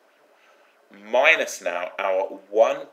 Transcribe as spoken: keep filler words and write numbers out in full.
minus now our one